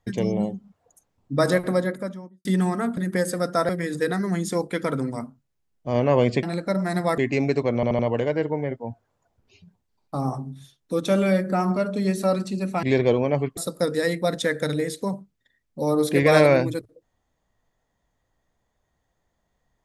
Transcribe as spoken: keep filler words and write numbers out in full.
चलना है। Budget budget का जो भी सीन हो ना, अपने पैसे बता रहे हो भेज देना, मैं वहीं से ओके कर दूंगा। हाँ ना, वहीं से। फाइनल कर मैंने व्हाट- पेटीएम भी तो करना आना पड़ेगा तेरे को मेरे को। हाँ, तो चल एक काम कर, तो ये सारी चीजें क्लियर करूंगा ना फिर। सब कर दिया, एक बार चेक कर ले इसको और उसके ठीक है ना। बाद में मुझे